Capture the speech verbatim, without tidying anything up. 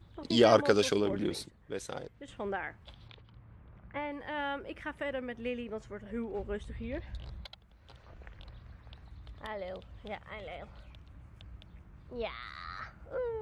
iyi Ja, man, arkadaş dat wordt hem niet. olabiliyorsun vesaire. Dus vandaar. En um, ik ga verder met Lily, want het wordt heel onrustig hier. Hallo. Ja, hallo. Ja.